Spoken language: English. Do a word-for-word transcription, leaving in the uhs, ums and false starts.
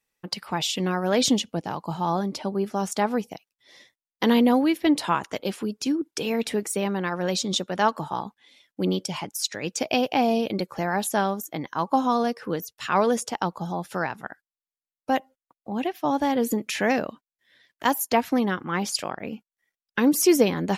to question our relationship with alcohol until we've lost everything. And I know we've been taught that if we do dare to examine our relationship with alcohol, we need to head straight to A A and declare ourselves an alcoholic who is powerless to alcohol forever. But what if all that isn't true? That's definitely not my story. I'm Suzanne, the